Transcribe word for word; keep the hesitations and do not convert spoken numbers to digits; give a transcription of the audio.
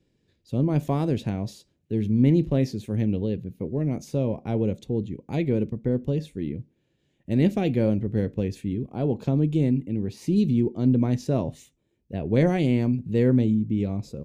So in my Father's house, there's many places for him to live. If it were not so, I would have told you. I go to prepare a place for you. And if I go and prepare a place for you, I will come again and receive you unto myself, that where I am, there may ye be also.